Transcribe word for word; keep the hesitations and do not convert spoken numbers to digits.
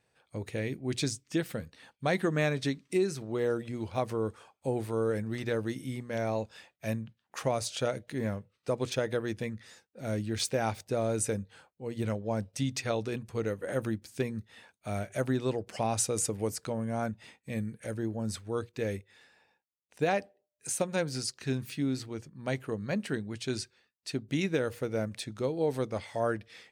okay, which is different. Micromanaging is where you hover over and read every email and cross-check, you know, double-check everything uh, your staff does, and or you know want detailed input of everything, uh, every little process of what's going on in everyone's workday. That sometimes is confused with micro-mentoring, which is to be there for them, to go over the hard